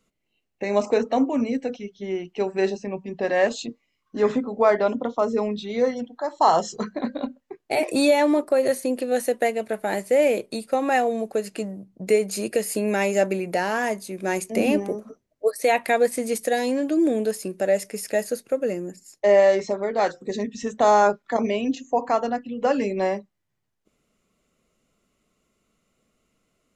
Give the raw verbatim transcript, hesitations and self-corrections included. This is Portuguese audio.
Tem umas coisas tão bonitas que, que, que eu vejo assim no Pinterest e eu fico guardando pra fazer um dia e nunca faço. É, e é uma coisa assim que você pega pra fazer, e como é uma coisa que dedica assim mais habilidade, mais tempo, Uhum. você acaba se distraindo do mundo assim, parece que esquece os problemas. É, isso é verdade, porque a gente precisa estar com a mente focada naquilo dali, né?